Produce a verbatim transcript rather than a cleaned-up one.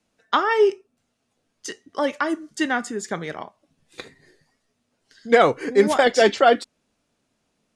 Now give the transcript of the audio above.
I, like, I did not see this coming at all. No, in what? fact, I tried to